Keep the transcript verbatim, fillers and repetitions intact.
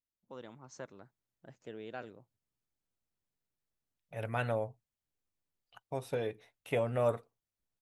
podríamos hacerla, escribir algo. Hermano José, qué honor.